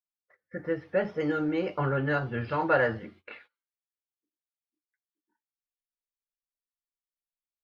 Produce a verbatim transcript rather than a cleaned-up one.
Cette espèce est nommée en l'honneur de Jean Balazuc.